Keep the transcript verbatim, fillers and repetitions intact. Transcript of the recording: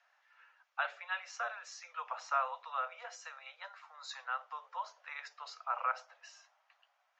Al finalizar el siglo pasado todavía se veían funcionando dos de estos arrastres.